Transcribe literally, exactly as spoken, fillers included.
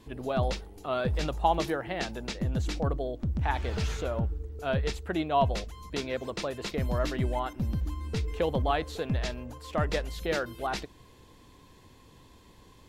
well uh, in the palm of your hand in, in this portable package. So uh, it's pretty novel being able to play this game wherever you want and kill the lights and, and start getting scared. Blasting